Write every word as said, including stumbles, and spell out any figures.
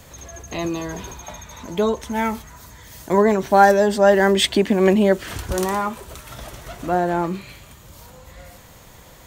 and they're adults now. And we're gonna fly those later. I'm just keeping them in here for now. But um,